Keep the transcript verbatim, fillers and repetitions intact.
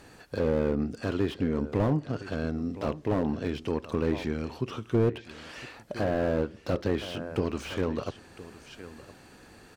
Uh, er ligt nu een plan en dat plan is door het college goedgekeurd. Uh, dat is door de verschillende